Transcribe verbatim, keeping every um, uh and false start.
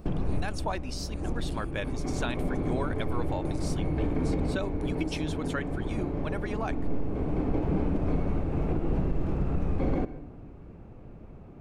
And that's why the Sleep Number smart bed is designed for your ever-evolving sleep needs. So you can choose what's right for you whenever you like.